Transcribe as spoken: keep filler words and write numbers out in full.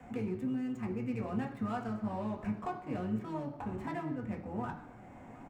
근데 요즘은 장비들이 워낙 좋아져서 백 커트 연속 그 촬영도 되고